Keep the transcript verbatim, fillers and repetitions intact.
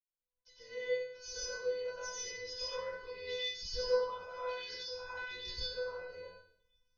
Today, the facility at that same historic location still manufactures and packages Finlandina.